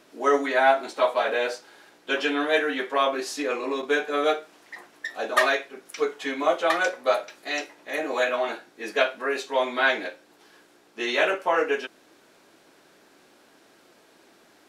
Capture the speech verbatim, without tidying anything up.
where we at and stuff like this. The generator, you probably see a little bit of it. I don't like to put too much on it, but anyway, I don't wanna, it's got very strong magnet. The other part of the